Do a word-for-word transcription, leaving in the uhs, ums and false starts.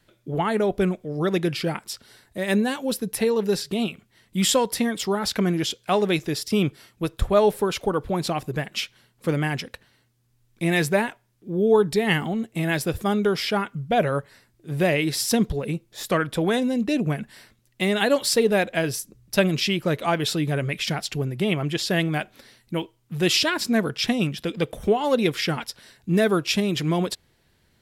Wide open, really good shots. And that was the tale of this game. You saw Terrence Ross come in and just elevate this team with twelve first quarter points off the bench for the Magic. And as that wore down, and as the Thunder shot better, they simply started to win and then did win. And I don't say that as tongue-in-cheek, like obviously you got to make shots to win the game. I'm just saying that, you know, the shots never changed. The, the quality of shots never changed in moments.